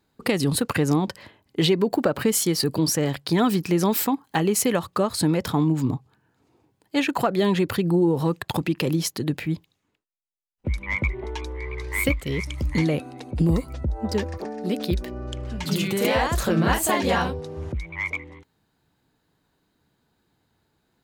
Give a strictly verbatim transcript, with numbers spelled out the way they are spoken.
L'occasion se présente, j'ai beaucoup apprécié ce concert qui invite les enfants à laisser leur corps se mettre en mouvement. Et je crois bien que j'ai pris goût au rock tropicaliste depuis. C'était les mots de l'équipe du Théâtre Massalia.